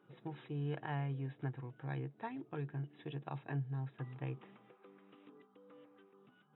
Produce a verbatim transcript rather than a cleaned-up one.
smoothie uh, use natural provided time, or you can switch it off and now set date.